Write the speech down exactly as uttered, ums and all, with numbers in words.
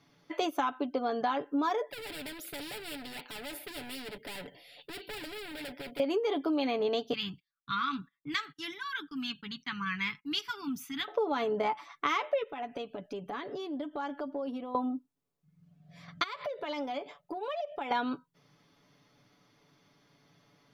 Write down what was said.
சாப்பிட்டு வந்தால் மருத்துவரிடம் செல்ல வேண்டிய அவசியமே இருக்காது. இப்பொழுது உங்களுக்கு தெரிந்திருக்கும் என நினைக்கிறேன். ஆம், நம் எல்லோருக்குமே பிடித்தமான மிகவும் சிறப்பு வாய்ந்த ஆப்பிள் பழத்தை பற்றி தான் இன்று பார்க்க போகிறோம். ஆப்பிள் பழங்கள் குமளி பழம்,